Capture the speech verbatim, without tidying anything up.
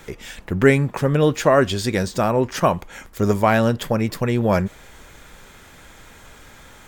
to bring criminal charges against Donald Trump for the violent twenty twenty-one